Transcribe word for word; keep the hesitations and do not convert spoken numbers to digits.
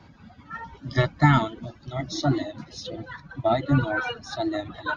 The Town of North Salem is served by the North Salem Elementary School.